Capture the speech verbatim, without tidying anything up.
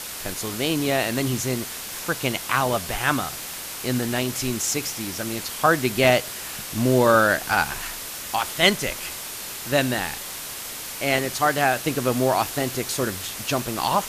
Pennsylvania, and then he's in frickin' Alabama in the nineteen sixties. I mean, it's hard to get more uh, authentic than that. And it's hard to have, think of a more authentic sort of jumping off